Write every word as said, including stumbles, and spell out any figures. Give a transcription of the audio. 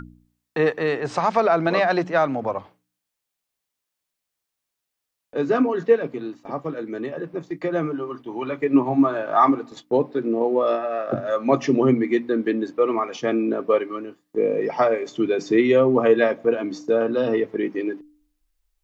الصحافة الألمانية قالت إيه على المباراة؟ زي ما قلت لك الصحافة الألمانية قالت نفس الكلام اللي قلته لك، إن هم عملت سبوت إن هو ماتش مهم جدا بالنسبة لهم علشان بايرن ميونخ يحقق السداسية، وهيلاعب فرقة مش سهلة، هي فرقة